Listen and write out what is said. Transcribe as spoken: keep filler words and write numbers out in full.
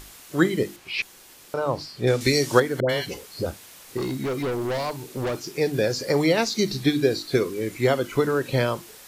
Read it. Share it with someone else. You know, be a great evangelist. Yeah. You'll, you'll love what's in this. And we ask you to do this too. If you have a Twitter account,